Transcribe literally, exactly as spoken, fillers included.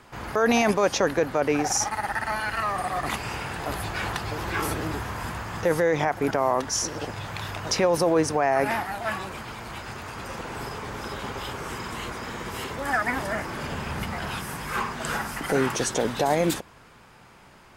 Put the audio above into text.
Bernie and Butch are good buddies. They're very happy dogs. Tails always wag. They just are dying for